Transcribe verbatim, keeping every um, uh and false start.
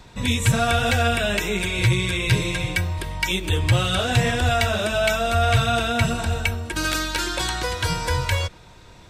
सारे इन माया